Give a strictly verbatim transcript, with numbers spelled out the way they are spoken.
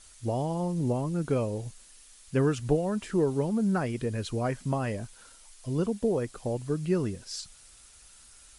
Long, long ago, there was born to a Roman knight and his wife Maia a little boy called Virgilius.